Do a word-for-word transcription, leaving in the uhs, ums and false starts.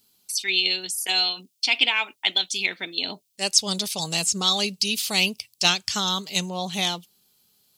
for you. So check it out. I'd love to hear from you. That's wonderful. And that's molly d frank dot com. And we'll have